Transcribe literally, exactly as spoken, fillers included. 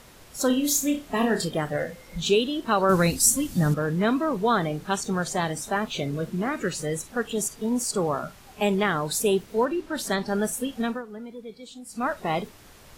so you sleep better together. J D Power ranked Sleep Number number one in customer satisfaction with mattresses purchased in-store. And now save forty percent on the Sleep Number limited edition smart bed